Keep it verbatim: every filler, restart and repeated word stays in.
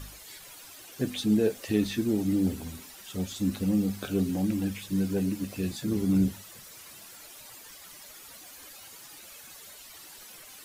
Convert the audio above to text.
Hepsinde tesiri oluyor. Sarsıntının ve kırılmanın hepsinde belli bir tesiri oluyor.